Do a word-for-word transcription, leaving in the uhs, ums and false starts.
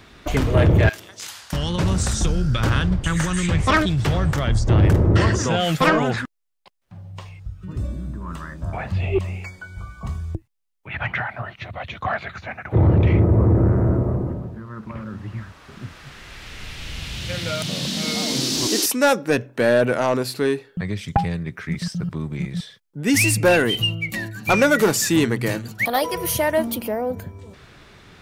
All of us so bad, and one of my fucking hard drives died. What sounds terrible. What are you doing right now? I see. We've been trying to reach about your car's extended warranty. It's not that bad, honestly. I guess you can decrease the boobies. This is Barry. I'm never gonna see him again. Can I give a shout out to Gerald?